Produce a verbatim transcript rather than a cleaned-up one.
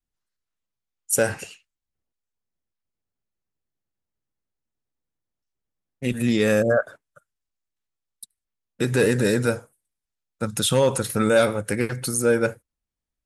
سهل. الياء. ايه ده ايه ده ايه ده؟ ده انت شاطر في اللعبة، انت جبته ازاي ده؟